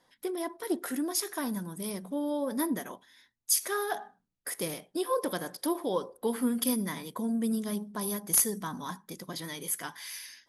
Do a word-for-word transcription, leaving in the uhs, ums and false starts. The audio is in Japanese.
でもやっぱり車社会なので、こう、なんだろう、近くて、日本とかだと徒歩ごふん圏内にコンビニがいっぱいあって、スーパーもあってとかじゃないですか。